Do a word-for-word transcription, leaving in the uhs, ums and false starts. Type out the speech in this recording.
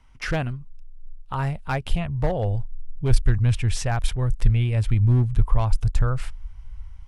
Trenham, I, I can't bowl, whispered Mister Sapsworth to me as we moved across the turf.